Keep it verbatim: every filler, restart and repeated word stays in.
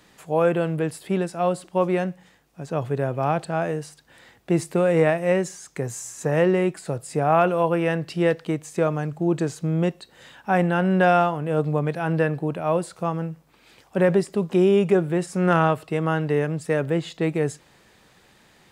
Freude und willst vieles ausprobieren, was auch wieder Vata ist. Bist du eher S, gesellig, sozial orientiert, geht es dir um ein gutes Miteinander und irgendwo mit anderen gut auskommen? Oder bist du G, gewissenhaft, jemand, dem sehr wichtig ist,